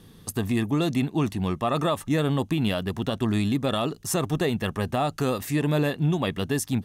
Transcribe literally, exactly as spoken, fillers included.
virgulă din ultimul paragraf, iar în opinia deputatului liberal s-ar putea interpreta că firmele nu mai plătesc